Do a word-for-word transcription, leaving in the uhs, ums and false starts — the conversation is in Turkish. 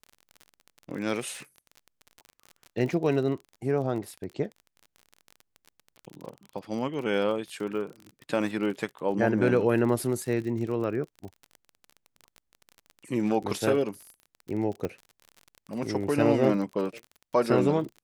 Oynarız. En çok oynadığın hero hangisi peki? Vallahi kafama göre ya. Hiç öyle bir tane hero'yu tek almam Yani böyle yani. oynamasını sevdiğin hero'lar yok mu? Invoker Mesela- severim. Invoker. Ama çok Hmm, sen o oynamam zaman- yani o kadar. Hacı Sen o zaman